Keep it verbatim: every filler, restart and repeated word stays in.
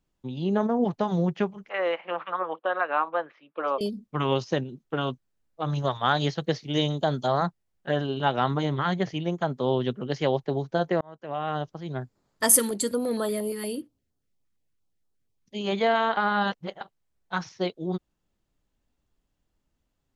Y no me gustó mucho porque no me gusta la gamba en sí, pero, Sí. pero, se- pero a mi mamá y eso que sí le encantaba, el- la gamba y demás, ya sí le encantó. Yo creo que si a vos te gusta, te va, te va a fascinar. ¿Hace mucho tu mamá ya vive ahí? Y ella ah, de- hace un